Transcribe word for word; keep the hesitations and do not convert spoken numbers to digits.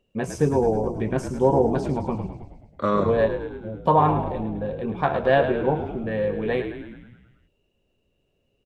بيمثلوا بيمثل دوره ماسيو ماكونهي. اه. وطبعا ال- المحقق ده بيروح لولاية